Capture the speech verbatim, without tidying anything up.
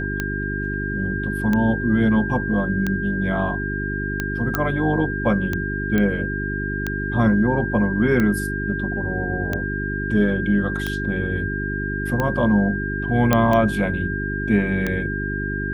えーと、その上のパプアニューギニア、それからヨーロッパに行って、はい、ヨーロッパのウェールズってところで留学して、その後あの、東南アジアに行って、